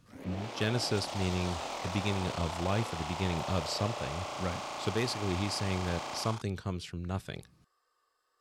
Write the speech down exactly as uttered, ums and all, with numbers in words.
Genesis meaning the beginning of life or the beginning of something. Right. So basically he's saying that something comes from nothing.